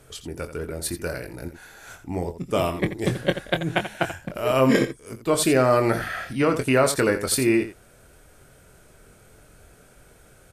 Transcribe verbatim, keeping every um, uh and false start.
jos mitä tehdään sitä ennen. Mutta ähm, tosiaan joitakin askeleita si-